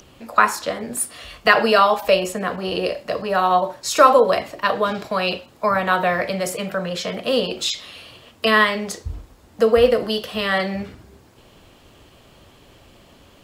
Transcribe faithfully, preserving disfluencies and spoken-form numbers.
questions that we all face and that we that we all struggle with at one point or another in this information age. And the way that we can